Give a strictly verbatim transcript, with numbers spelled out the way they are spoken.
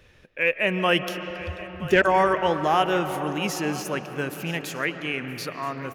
And, like, there are a lot of releases, like the Phoenix Wright games on the